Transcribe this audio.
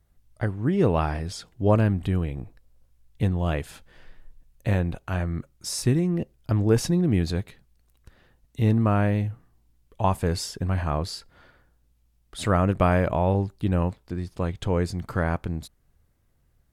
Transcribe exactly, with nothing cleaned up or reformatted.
I realize what I'm doing in life, and I'm sitting, I'm listening to music in my office, in my house, surrounded by all, you know, these like toys and crap and